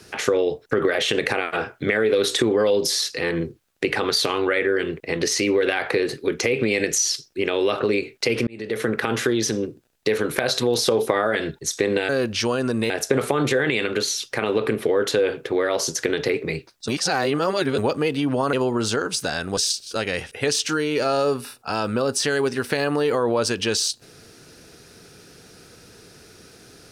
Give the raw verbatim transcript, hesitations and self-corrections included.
natural progression to kind of marry those two worlds and become a songwriter and, and to see where that could would take me. And it's, you know, luckily taken me to different countries and different festivals so far. And it's been uh, join the na- it's been a fun journey, and I'm just kind of looking forward to to where else it's going to take me. So what made you want Naval Reserves then? Was like a history of uh, military with your family, or was it just